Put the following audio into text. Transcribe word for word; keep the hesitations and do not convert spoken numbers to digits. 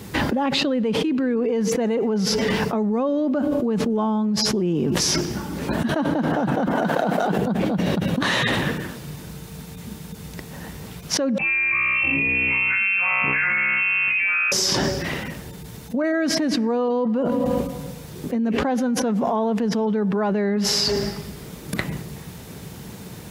But actually the Hebrew is that it was a robe with long sleeves. So wears his robe in the presence of all of his older brothers.